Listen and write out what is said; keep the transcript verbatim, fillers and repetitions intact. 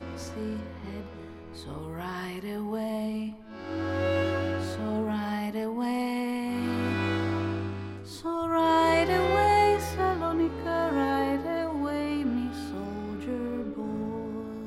see it. So right away, so right away, so right away, Salonika, right away, me soldier boy.